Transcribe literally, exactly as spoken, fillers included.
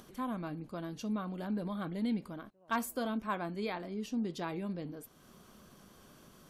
تر عمل میکنن چون معمولا به ما حمله نمیکنن. قصد دارن پرونده علیهشون به جریان بندازن.